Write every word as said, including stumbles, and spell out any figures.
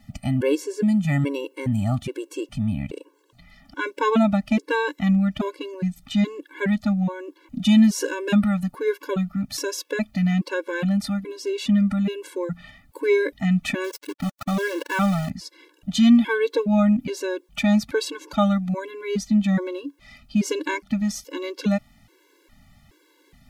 and racism in Germany and the L G B T community. I'm Paola Baqueta, and we're talking with Jen Harita-Warren. Jen is a member of the Queer of Color group Suspect, an anti-violence organization in Berlin for queer and trans people of color and allies. Jen Harita-Warren is a trans person of color born and raised in Germany. He's an activist and intellect.